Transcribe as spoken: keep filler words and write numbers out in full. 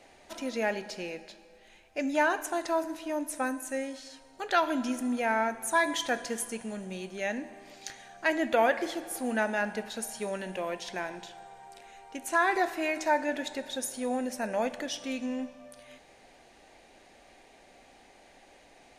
Die Realität. Im Jahr zweitausendvierundzwanzig und auch in diesem Jahr zeigen Statistiken und Medien eine deutliche Zunahme an Depressionen in Deutschland. Die Zahl der Fehltage durch Depression ist erneut gestiegen.